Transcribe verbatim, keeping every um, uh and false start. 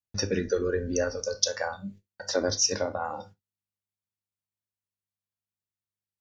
per il dolore inviato da Jagan attraverso il radar.